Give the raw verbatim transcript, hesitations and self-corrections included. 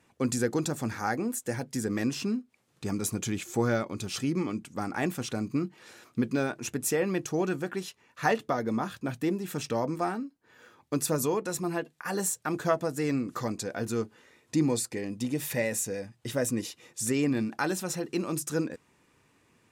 Und dieser Gunther von Hagens, der hat diese Menschen, die haben das natürlich vorher unterschrieben und waren einverstanden, mit einer speziellen Methode wirklich haltbar gemacht, nachdem die verstorben waren. Und zwar so, dass man halt alles am Körper sehen konnte. Also die Muskeln, die Gefäße, ich weiß nicht, Sehnen, alles, was halt in uns drin ist.